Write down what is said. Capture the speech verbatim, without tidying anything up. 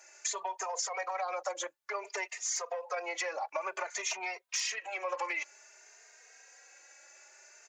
sobotę od samego rana, także piątek, sobota, niedziela. Mamy praktycznie trzy dni, można powiedzieć.